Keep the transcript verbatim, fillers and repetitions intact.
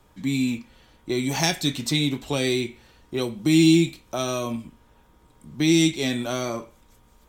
be, you know, you have to continue to play, you know, big, um, big and uh,